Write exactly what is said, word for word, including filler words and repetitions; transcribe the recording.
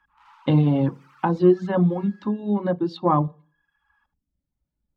Eh, às vezes é muito, né, pessoal.